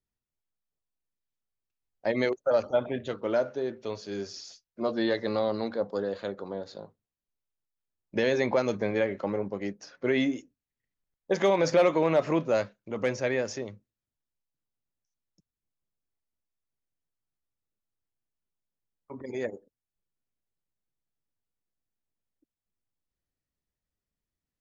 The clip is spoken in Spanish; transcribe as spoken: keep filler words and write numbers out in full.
A mí me gusta bastante el chocolate, entonces no te diría que no, nunca podría dejar de comer, o sea, de vez en cuando tendría que comer un poquito. Pero y, es como mezclarlo con una fruta, lo pensaría así. ¿Tú qué dirías?